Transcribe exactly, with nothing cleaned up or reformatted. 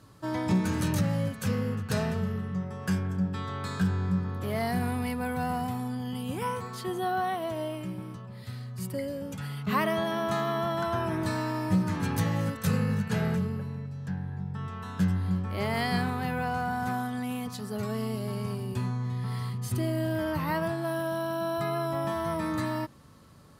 Yeah, we were only inches away, still had a long, long way to go. Yeah, we were only inches away, still have a long